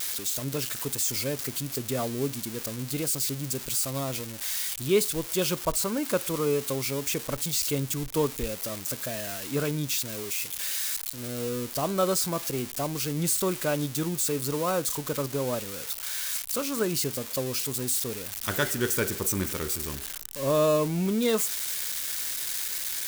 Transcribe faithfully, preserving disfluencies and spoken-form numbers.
То есть там даже какой-то сюжет, какие-то диалоги, тебе там интересно следить за персонажами. Есть вот те же пацаны, которые это уже вообще практически антиутопия, там такая ироничная очень. Там надо смотреть, там уже не столько они дерутся и взрывают, сколько разговаривают. Тоже зависит от того, что за история. А как тебе, кстати, «Пацаны» второй сезон? Мне...